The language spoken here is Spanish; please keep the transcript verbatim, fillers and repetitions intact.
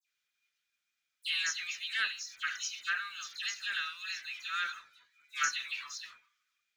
En las semifinales participaron los tres ganadores de cada grupo, más el mejor de uno.